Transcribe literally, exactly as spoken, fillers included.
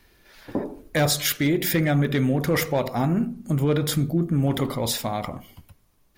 Erst spät fing er mit dem Motorsport an und wurde zum guten Motocross-Fahrer.